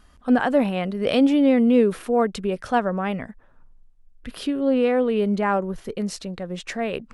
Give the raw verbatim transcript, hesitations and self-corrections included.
On the other hand, the engineer knew Ford to be a clever miner, peculiarly endowed with the instinct of his trade.